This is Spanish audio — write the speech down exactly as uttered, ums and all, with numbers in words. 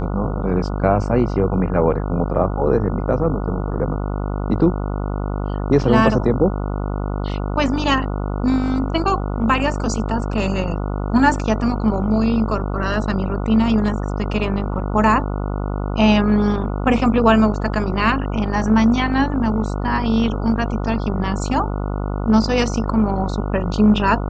¿no? Regreso a casa y sigo con mis labores. Como trabajo desde mi casa, no tengo problema. ¿Y tú? ¿Tienes algún Claro. pasatiempo? Pues mira, mm, tengo varias cositas que, unas que ya tengo como muy incorporadas a mi rutina y unas que estoy queriendo incorporar. Em, por ejemplo, igual me gusta caminar. En las mañanas me gusta ir un ratito al gimnasio. No soy así como super gym rat,